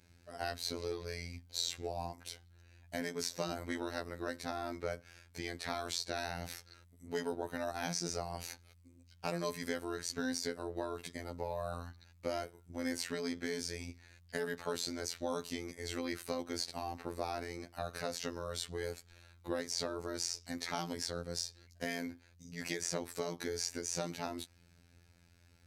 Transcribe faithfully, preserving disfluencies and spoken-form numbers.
absolutely swamped. And it was fun. We were having a great time, but the entire staff, we were working our asses off. I don't know if you've ever experienced it or worked in a bar, but when it's really busy, every person that's working is really focused on providing our customers with great service and timely service. And you get so focused that sometimes